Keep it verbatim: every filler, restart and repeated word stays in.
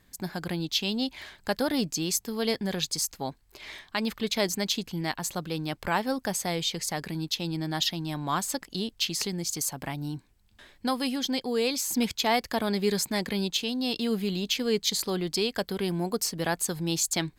ограничений, которые действовали на Рождество. Они включают значительное ослабление правил, касающихся ограничений на ношение масок и численности собраний. Новый Южный Уэльс смягчает коронавирусные ограничения и увеличивает число людей, которые могут собираться вместе.